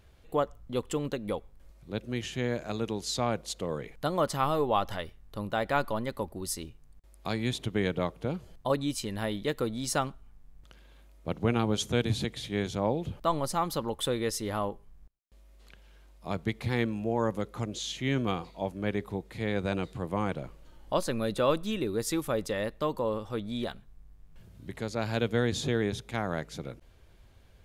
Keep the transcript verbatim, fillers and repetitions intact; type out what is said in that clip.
骨肉中的肉。Let me share a little side story. 等我岔開話題，同大家講一個故事。I used to be a doctor. 我以前係一個醫生。But when I was thirty-six years old, 當我三十六歲嘅時候 I became more of a consumer of medical care than a provider. 我成為咗醫療嘅消費者多過去醫人。Because I had a very serious car accident.